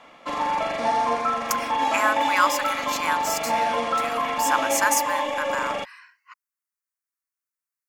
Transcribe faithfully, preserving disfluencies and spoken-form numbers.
And we also get a chance to do some assessment about